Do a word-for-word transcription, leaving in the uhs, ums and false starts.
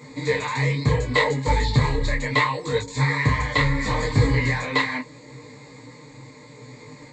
Then I ain't gon' go for the strong, taking all the time. Talking to me out of line.